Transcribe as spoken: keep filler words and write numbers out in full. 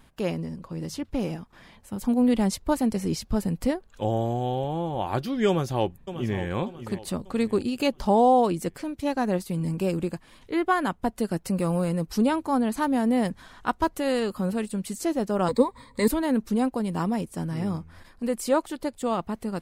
개는 거의 다 실패해요. 그래서 성공률이 한 십 퍼센트에서 이십 퍼센트? 어, 아주 위험한 사업이네요. 그렇죠. 그리고 이게 더 이제 큰 피해가 될 수 있는 게 우리가 일반 아파트 같은 경우에는 분양권을 사면은 아파트 건설이 좀 지체되더라도 내 손에는 분양권이 남아 있잖아요. 음. 근데 지역주택조합 아파트 같은